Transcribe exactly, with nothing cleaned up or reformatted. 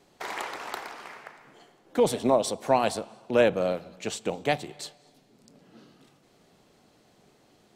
Of course, it's not a surprise that Labour just don't get it.